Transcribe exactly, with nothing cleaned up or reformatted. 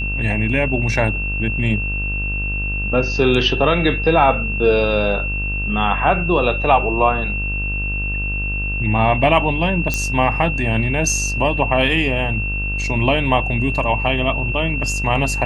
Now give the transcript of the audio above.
يعني لعب ومشاهده الاثنين. بس الشطرنج بتلعب آه، مع حد ولا بتلعب اونلاين؟ ما بلعب اونلاين بس مع حد، يعني ناس برضه حقيقيه، يعني مش اونلاين مع كمبيوتر او حاجه، لا اونلاين بس مع ناس